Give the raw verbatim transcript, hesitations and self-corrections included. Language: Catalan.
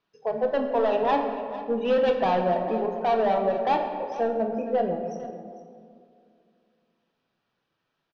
Quan tot empolainat, fugia de casa i buscava al mercat cent cèntims de més.